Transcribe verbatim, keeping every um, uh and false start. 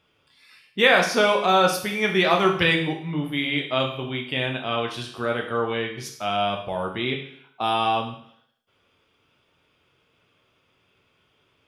Yeah, so uh, speaking of the other big movie of the weekend, uh, which is Greta Gerwig's uh, Barbie. Um,